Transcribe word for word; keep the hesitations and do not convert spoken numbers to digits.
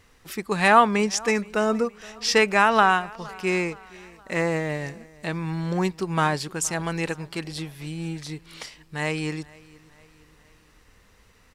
Eu fico realmente tentando chegar lá, porque é, é muito mágico assim, a maneira com que ele divide, né? E ele